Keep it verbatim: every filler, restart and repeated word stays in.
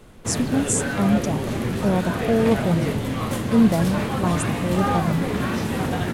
Sweetness and death, they are the whole of woman. In them lies the whole of heaven.